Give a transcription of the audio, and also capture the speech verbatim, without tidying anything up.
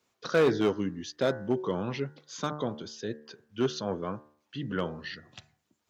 treize rue du Stade Bockange, cinquante-sept, deux cent vingt, Piblange